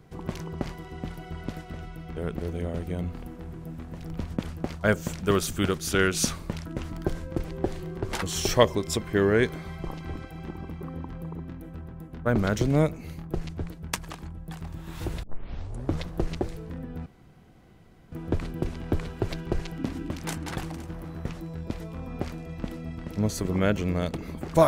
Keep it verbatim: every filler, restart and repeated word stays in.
There, there they are again. I have, there was food upstairs. There's chocolates up here, right? Did I imagine that? I must have imagined that. Fuck!